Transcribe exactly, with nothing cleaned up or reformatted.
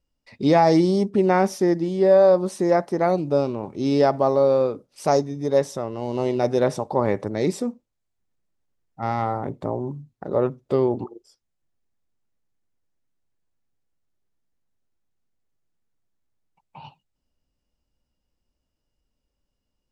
E aí, pinar seria você atirar andando e a bala sair de direção, não, não ir na direção correta, não é isso? Ah, então agora eu tô.